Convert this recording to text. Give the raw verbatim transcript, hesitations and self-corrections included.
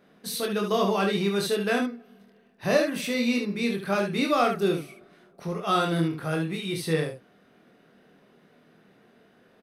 sallallahu aleyhi ve sellem her şeyin bir kalbi vardır. Kur'an'ın kalbi ise